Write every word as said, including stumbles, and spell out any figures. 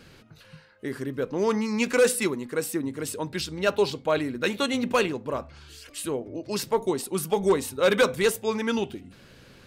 Эх, ребят, ну не, некрасиво, некрасиво, некрасиво. Он пишет, меня тоже полили. Да никто меня не полил, брат. Все, успокойся, успокойся. А, ребят, две с половиной минуты.